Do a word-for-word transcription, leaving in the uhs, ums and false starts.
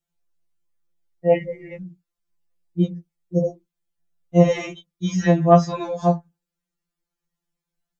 で、い、で、以前はその、は、